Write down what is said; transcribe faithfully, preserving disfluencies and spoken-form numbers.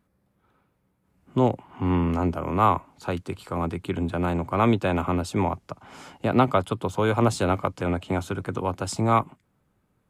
の、うん、なんだろうな、最適化ができるんじゃないのかなみたいな話もあった。いや、なんかちょっとそういう話じゃなかったような気がするけど、私が